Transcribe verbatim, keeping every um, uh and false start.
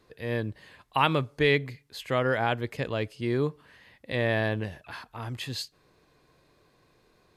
And I'm a big Strutter advocate like you. And I'm just,